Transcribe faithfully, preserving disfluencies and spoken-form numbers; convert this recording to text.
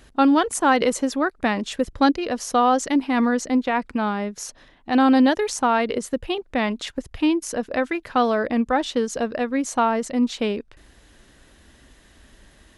On one side is his workbench with plenty of saws and hammers and jackknives, and on another side is the paint bench with paints of every color and brushes of every size and shape.